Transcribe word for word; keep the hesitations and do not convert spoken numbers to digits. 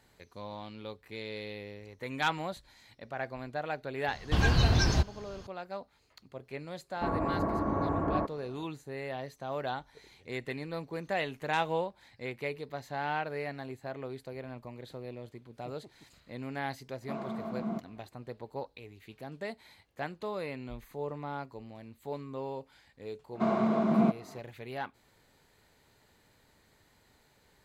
con lo que tengamos eh, para comentar la actualidad. Después un poco lo del Colacao, porque no está de más que se ponga en un plato de dulce a esta hora, eh, teniendo en cuenta el trago eh, que hay que pasar de analizar lo visto ayer en el Congreso de los Diputados, en una situación pues que fue bastante poco edificante, tanto en forma como en fondo, eh, como que se refería